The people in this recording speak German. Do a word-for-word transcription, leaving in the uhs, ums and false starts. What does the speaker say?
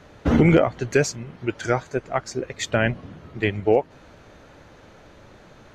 Ungeachtet dessen betrachtet Axel Eckstein den Borg